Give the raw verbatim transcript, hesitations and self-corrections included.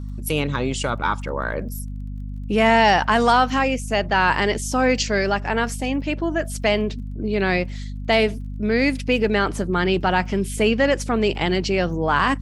seeing how you show up afterwards. Yeah, I love how you said that. And it's so true. Like, and I've seen people that spend, you know, they've moved big amounts of money, but I can see that it's from the energy of lack.